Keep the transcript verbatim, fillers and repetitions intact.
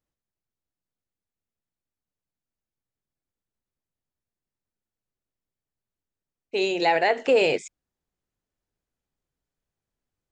Sí, la verdad que